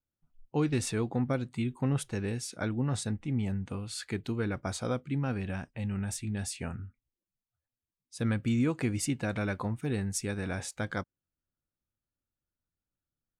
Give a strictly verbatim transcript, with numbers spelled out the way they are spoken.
Hoy deseo compartir con ustedes algunos sentimientos que tuve la pasada primavera en una asignación. Se me pidió que visitara la conferencia de la estaca